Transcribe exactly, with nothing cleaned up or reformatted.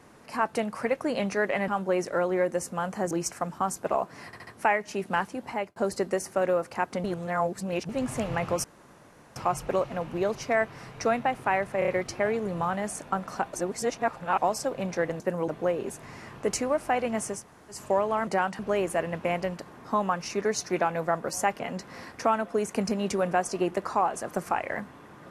Captain critically injured in a blaze earlier this month has released from hospital. Fire Chief Matthew Pegg posted this photo of Captain leaving Saint Michael's Hospital in a wheelchair, joined by firefighter Terry Lumanis, on also injured and has been ruled a blaze. The two were fighting a suspicious four-alarm downtown blaze at an abandoned home on Shooter Street on November second. Toronto police continue to investigate the cause of the fire.